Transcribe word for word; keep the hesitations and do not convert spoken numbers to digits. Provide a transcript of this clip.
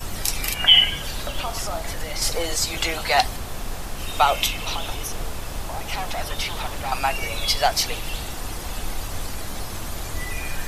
The plus side to this is you do get about two hundred, well, I count it as a two hundred round magazine, which is actually